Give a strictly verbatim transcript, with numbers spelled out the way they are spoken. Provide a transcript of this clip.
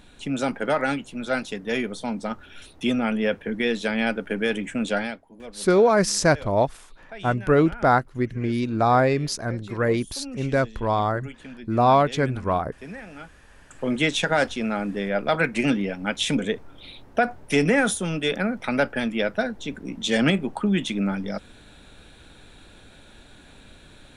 김산 페바랑 김산체 대유 성장 디나리아 페게 장야의 페베 리슌 장야. So I set off and brought back with me limes and grapes in their prime, large and ripe. 본게 제가 지난데야 라브라 딩리야 나침레. 딱 되네 숨데 안 단답편디야다 지 제메고 크루지기나리아.